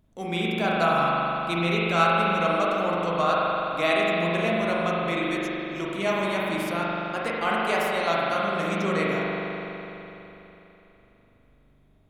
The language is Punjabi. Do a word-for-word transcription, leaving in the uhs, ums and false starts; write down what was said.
ਉਮੀਦ ਕਰਦਾ ਹਾਂ ਕਿ ਮੇਰੀ ਕਾਰ ਦੀ ਮੁਰੰਮਤ ਹੋਣ ਤੋਂ ਬਾਅਦ ਗੈਰੇਜ ਮੁੱਢਲੇ ਮੁਰੰਮਤ ਬਿੱਲ ਵਿੱਚ ਲੁਕੀਆਂ ਹੋਈਆਂ ਫੀਸਾਂ ਅਤੇ ਅਣਕਿਆਸੀਆਂ ਲਾਗਤਾਂ ਨੂੰ ਨਹੀਂ ਜੋੜੇਗਾ।